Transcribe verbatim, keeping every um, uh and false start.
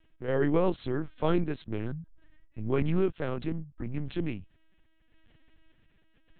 Very well, sir. Find this man, and when you have found him, bring him to me.